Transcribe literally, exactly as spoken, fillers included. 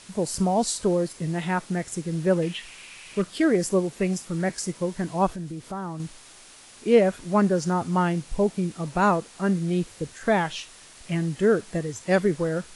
Several small stores in the half-Mexican village, where curious little things from Mexico can often be found, if one does not mind poking about underneath the trash and dirt that is everywhere.